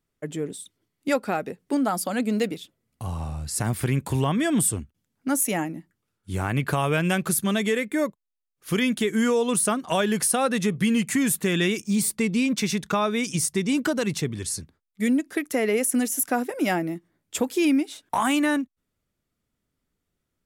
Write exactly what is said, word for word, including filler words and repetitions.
harcıyoruz. Yok abi, bundan sonra günde bir. Aa, sen fırın kullanmıyor musun? Nasıl yani? Yani kahvenden kısmına gerek yok. Frink'e üye olursan aylık sadece bin iki yüz T L'ye istediğin çeşit kahveyi istediğin kadar içebilirsin. Günlük kırk T L'ye sınırsız kahve mi yani? Çok iyiymiş. Aynen.